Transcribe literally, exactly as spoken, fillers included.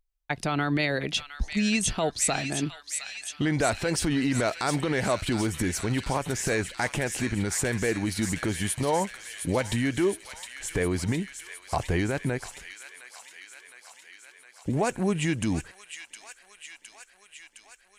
on our marriage. Please help Simon. Linda, thanks for your email. I'm going to help you with this. When your partner says, I can't sleep in the same bed with you because you snore, what do you do? Stay with me. I'll tell you that next. What would you do